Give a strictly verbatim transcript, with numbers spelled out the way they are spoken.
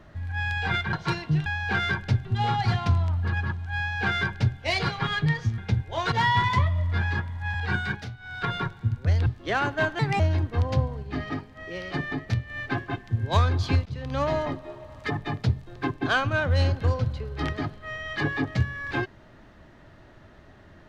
Gather the rainbow, yeah, yeah. Want you to know I'm a rainbow too.